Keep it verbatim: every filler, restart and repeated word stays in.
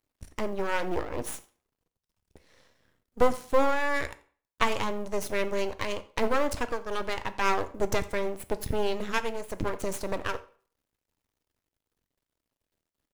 and you're on yours. Before I end this rambling, I, I want to talk a little bit about the difference between having a support system and out.